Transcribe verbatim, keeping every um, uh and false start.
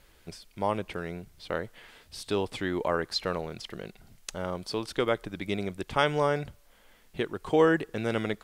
monitoring, sorry, still through our external instrument. Um, so let's go back to the beginning of the timeline, hit record, and then I'm going to